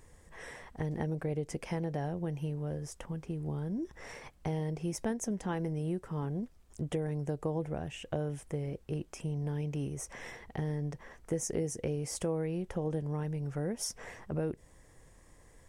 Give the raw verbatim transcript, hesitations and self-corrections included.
and emigrated to Canada when he was twenty-one. And he spent some time in the Yukon during the gold rush of the eighteen nineties. And this is a story told in rhyming verse about